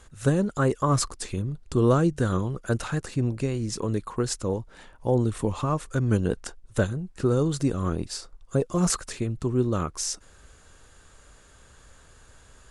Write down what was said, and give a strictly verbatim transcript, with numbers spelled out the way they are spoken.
Then I asked him to lie down and had him gaze on a crystal only for half a minute, then close the eyes. I asked him to relax.